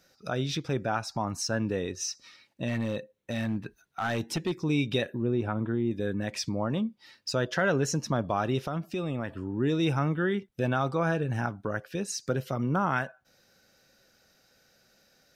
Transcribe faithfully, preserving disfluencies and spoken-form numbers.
I usually play basketball on Sundays, and it and I typically get really hungry the next morning. So I try to listen to my body. If I'm feeling like really hungry, then I'll go ahead and have breakfast. But if I'm not,